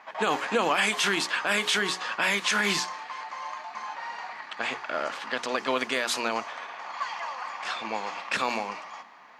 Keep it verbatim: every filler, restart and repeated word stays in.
No, no, I hate trees. I hate trees. I hate trees. I uh, forgot to let go of the gas on that one. Come on, come on.